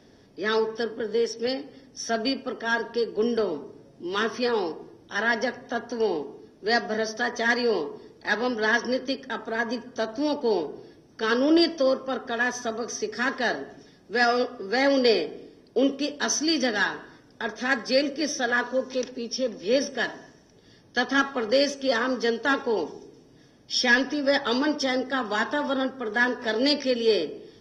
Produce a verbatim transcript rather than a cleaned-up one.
यहाँ उत्तर प्रदेश में सभी प्रकार के गुंडों, माफियाओं, अराजक तत्वों व भ्रष्टाचारियों एवं राजनीतिक आपराधिक तत्वों को कानूनी तौर पर कड़ा सबक सिखाकर व उन्हें उनकी असली जगह अर्थात जेल की सलाखों के पीछे भेजकर तथा प्रदेश की आम जनता को शांति व अमन चैन का वातावरण प्रदान करने के लिए